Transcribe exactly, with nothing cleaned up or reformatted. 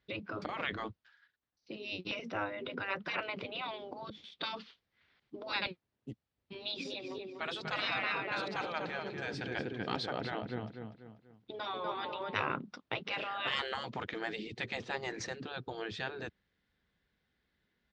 Rico. Estaba rico. Sí, estaba bien rico. La carne tenía un gusto buenísimo. Pero eso está, eso está relativamente cerca de tu casa, creo. No, ni tanto. Hay que rodar. Ah, no, porque me dijiste que está en el centro de comercial de...